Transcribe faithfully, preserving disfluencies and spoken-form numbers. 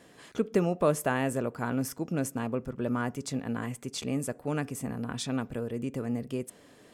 Kljub temu pa ostaja za lokalno skupnost najbolj problematičen enajsti člen zakona, ki se nanaša na preureditev energetskih